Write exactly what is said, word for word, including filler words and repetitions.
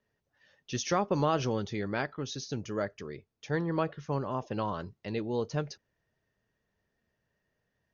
Just drop a module into your macro system directory, turn your microphone off and on, and it will attempt to